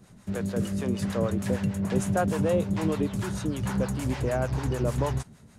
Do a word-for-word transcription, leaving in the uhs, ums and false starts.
Per tradizioni storiche, è stato ed è uno dei più significativi teatri della boxe